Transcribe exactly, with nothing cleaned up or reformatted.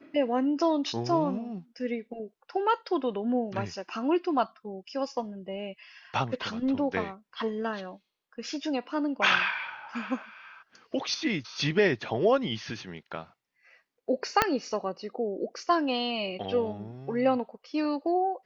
네, 완전 오, 추천드리고, 토마토도 너무 네. 맛있어요. 방울토마토 키웠었는데, 그 방울토마토. 네. 당도가 달라요. 그 시중에 파는 거랑. 혹시 집에 정원이 있으십니까? 옥상이 있어가지고, 옥상에 좀 어, 올려놓고 키우고,